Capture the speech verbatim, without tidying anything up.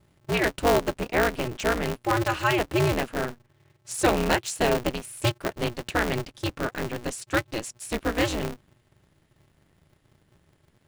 We are told that the arrogant German formed a high opinion of her, so much so that he secretly determined to keep her under the strictest supervision.